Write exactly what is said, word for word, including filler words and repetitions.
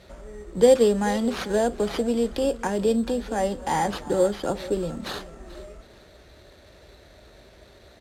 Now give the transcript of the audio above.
There remains the possibility identified as those of films.